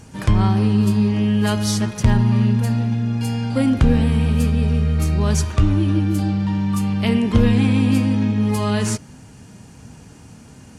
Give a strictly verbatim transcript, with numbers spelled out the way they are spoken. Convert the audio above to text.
Kind of September, when grass was green and grain was